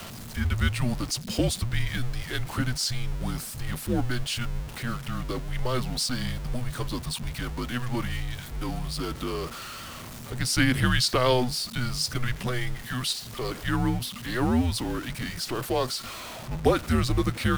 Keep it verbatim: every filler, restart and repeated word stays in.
individual that's supposed to be in the end credit scene with the aforementioned character that we might as well say the movie comes out this weekend, but everybody knows that, uh, I can say it, Harry Styles is going to be playing Eros, uh, Eros, Eros, or aka Star Fox, but there's another character